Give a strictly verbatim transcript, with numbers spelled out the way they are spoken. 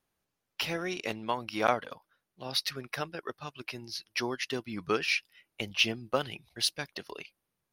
Kerry and Mongiardo lost to incumbent Republicans George W. Bush and Jim Bunning, respectively.